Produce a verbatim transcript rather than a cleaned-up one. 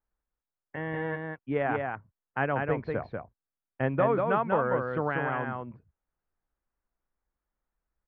And yeah, yeah, I don't, I don't think, think so. so. And those, and those numbers, numbers surround